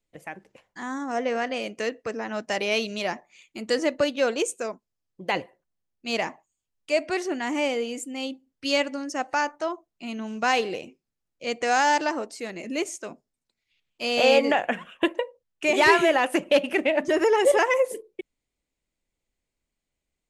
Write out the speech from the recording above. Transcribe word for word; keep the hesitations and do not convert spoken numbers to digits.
Interesante. Ah, vale, vale. Entonces, pues la anotaré ahí, mira. Entonces, pues yo, listo. Dale. Mira, ¿qué personaje de Disney pierde un zapato en un baile? Eh, te voy a dar las opciones, ¿listo? Eh, eh, no. ¿Qué? Ya me la sé, creo. ¿Ya te la sabes?